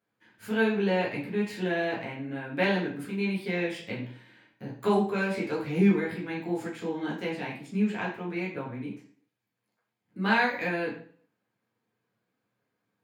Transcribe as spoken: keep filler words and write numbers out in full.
Vreugelen en knutselen en, eh, bellen met mijn vriendinnetjes en, eh, koken zit ook heel erg in mijn comfortzone, tenzij ik iets nieuws uitprobeer, dan weer niet. Maar, eh